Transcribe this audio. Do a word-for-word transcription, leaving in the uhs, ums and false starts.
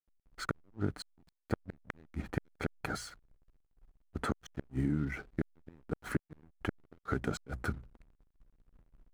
ska ordet tillfläckas. Och törstiga djur gör det att fler utöver sköta sätten.